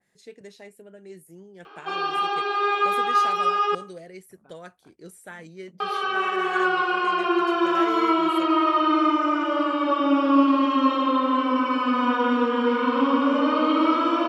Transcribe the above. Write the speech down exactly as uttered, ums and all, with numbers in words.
Tinha que deixar em cima da mesinha, tal, não sei o quê. Então você deixava lá, quando era esse toque, eu saía disparado pra atender, porque tipo era ele, sabe.